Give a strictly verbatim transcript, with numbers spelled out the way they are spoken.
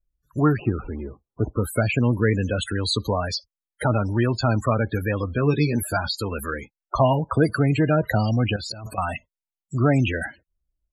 We're here for you with professional-grade industrial supplies. Count on real-time product availability and fast delivery. Call, click Grainger dot com, or just stop by. Grainger,